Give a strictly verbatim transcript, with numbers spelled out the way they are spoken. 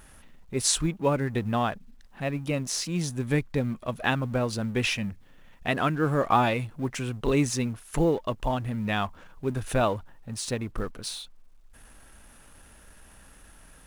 If Sweetwater did not, had again seized the victim of Amabel's ambition, and under her eye, which was blazing full upon him now with a fell and steady purpose.